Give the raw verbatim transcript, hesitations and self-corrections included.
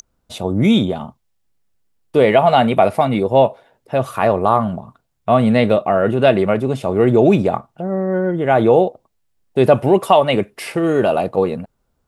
小鱼一样。对，然后呢，你把它放进去以后，它有海有浪嘛，然后你那个饵就在里面，就跟小鱼儿游一样，嘚儿就这样游。对，它不是靠那个吃的来勾引它。